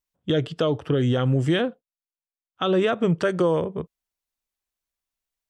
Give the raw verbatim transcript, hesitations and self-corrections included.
jak i ta, o której ja mówię, ale ja bym tego